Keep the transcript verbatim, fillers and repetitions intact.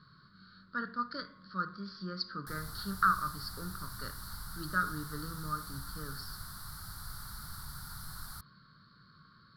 But the pocket for this year's program came out of his own pocket without revealing more details.